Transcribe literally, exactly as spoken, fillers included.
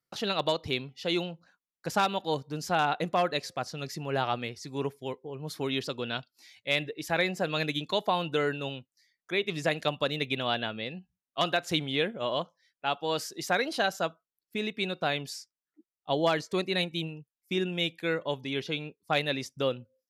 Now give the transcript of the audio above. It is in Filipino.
actually lang about him, siya yung kasama ko dun sa Empowered Expats nung nagsimula kami, siguro for, almost four years ago na. And isa rin sa mga naging co-founder nung creative design company na ginawa namin on that same year. Oo. Tapos isa rin siya sa Filipino Times Awards twenty nineteen Filmmaker of the Year. Siya yung finalist doon.